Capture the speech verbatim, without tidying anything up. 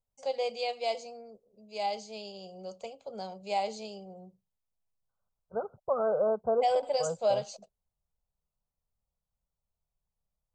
Escolheria viagem, viagem no tempo, não, viagem Transporte, é teletransporte, eu acho. teletransporte.